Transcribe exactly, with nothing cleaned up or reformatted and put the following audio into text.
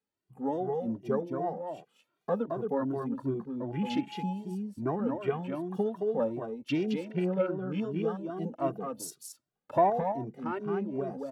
Grohl, and Joe Walsh. Other performers include Alicia Keys, Nora Jones, Coldplay, James Taylor, Neil Young, and others. Paul and Kanye West